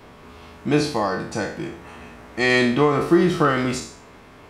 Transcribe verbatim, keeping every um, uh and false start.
misfire detected. And during the freeze frame, we